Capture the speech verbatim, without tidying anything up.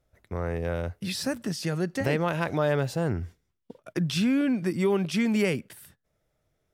My uh, you said this the other day. They might hack my M S N. June. You're on June the eighth.